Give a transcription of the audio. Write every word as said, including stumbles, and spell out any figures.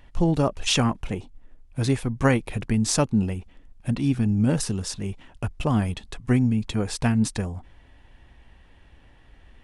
pulled up sharply, as if a brake had been suddenly and even mercilessly applied to bring me to a standstill.